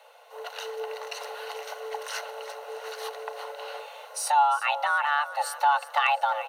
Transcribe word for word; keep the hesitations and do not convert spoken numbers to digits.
So I don't have to stock title